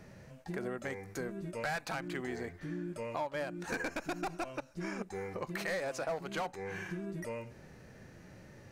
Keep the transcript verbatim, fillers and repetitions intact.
Because it would make the bad time too easy. Oh man. Okay, that's a hell of a jump.